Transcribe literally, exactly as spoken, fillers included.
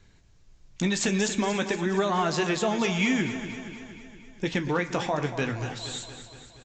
And it's in this moment that we realize it is only you that can break the heart of bitterness.